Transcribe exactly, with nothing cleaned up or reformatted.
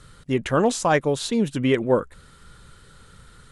The eternal cycle seems to be at work.